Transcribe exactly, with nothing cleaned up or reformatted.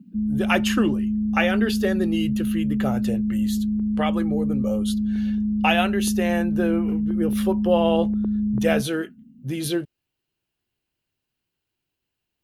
I truly, I understand the need to feed the content beast, probably more than most. I understand the you know, football desert. These are